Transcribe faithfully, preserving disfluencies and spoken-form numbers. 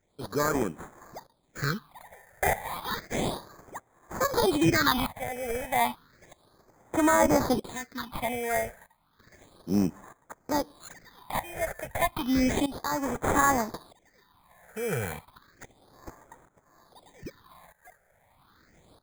The Guardian. Huh? Sometimes you don't understand it either. Tomorrow doesn't attack much anyway. Mm. But he has protected me since I was a child. Hmm.